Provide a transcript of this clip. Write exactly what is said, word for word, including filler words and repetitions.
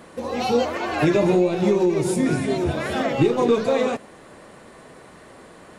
Então vou ali o Suzy. E eu não meu canha.